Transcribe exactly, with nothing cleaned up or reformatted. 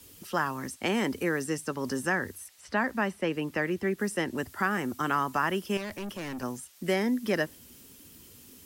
flowers, and irresistible desserts. Start by saving thirty-three percent with Prime on all body care and candles. Then get a